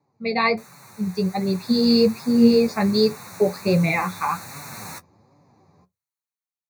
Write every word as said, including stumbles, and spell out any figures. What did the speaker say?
ไม่ได้จริงๆอันนี้พี่พี่ซันนี่โอเคไหมอะคะ